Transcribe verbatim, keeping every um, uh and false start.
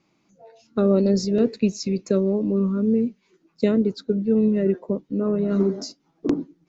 Abanazi batwitse ibitabo mu ruhame byanditswe by'umwihariko n'Abayahudi